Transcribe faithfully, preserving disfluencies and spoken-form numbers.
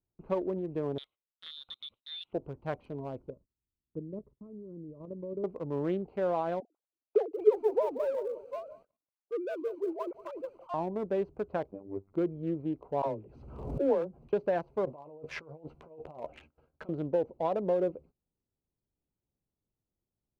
coat when you're doing it, full protection like this. The next time you're in the automotive or marine care aisle, polymer-based protectant with good U V qualities. Or just ask for a bottle of Sherholz Pro Polish. Comes in both automotive